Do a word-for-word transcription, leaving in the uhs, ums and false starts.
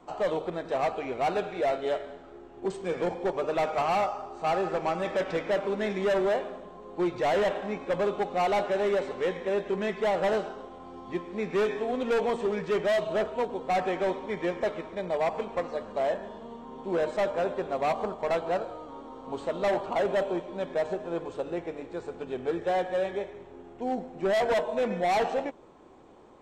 रास्ता रोकना चाहा तो ये गालिब भी आ गया, उसने रुख को बदला, कहा सारे जमाने का ठेका तूने लिया हुआ है, कोई जाए अपनी कब्र को काला करे या सफेद करे, तुम्हें क्या गरज, जितनी देर तू उन लोगों से उलझेगा और दरख्तों को काटेगा उतनी देर तक कितने नवाफिल पढ़ सकता है, तू ऐसा कर कि नवाफिल पढ़ा कर, मुसल्ला उठाएगा तो इतने पैसे तेरे मुसल्ले के नीचे से तुझे मिल जाया करेंगे, तू जो है वो अपने मुआल से भी